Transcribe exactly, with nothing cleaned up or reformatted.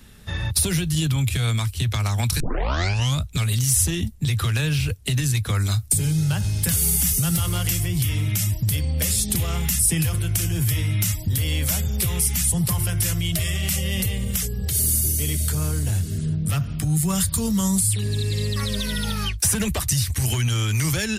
Ce jeudi est donc marqué par la rentrée dans les lycées, les collèges et les écoles. Ce matin, maman m'a réveillé, dépêche-toi, c'est l'heure de te lever. Les vacances sont enfin terminées et l'école va pouvoir commencer. C'est donc parti pour une nouvelle